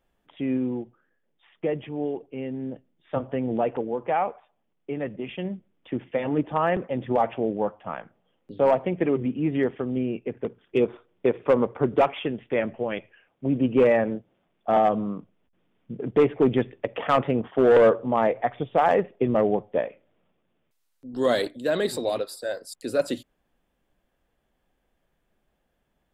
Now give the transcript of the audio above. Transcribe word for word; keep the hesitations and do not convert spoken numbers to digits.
to schedule in something like a workout in addition to family time and to actual work time. So I think that it would be easier for me if, the, if, if from a production standpoint, we began um, basically just accounting for my exercise in my work day. Right. That makes a lot of sense because that's a